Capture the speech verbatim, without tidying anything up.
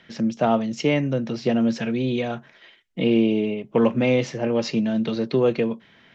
se me estaba venciendo, entonces ya no me servía eh, por los meses, algo así, ¿no? Entonces tuve que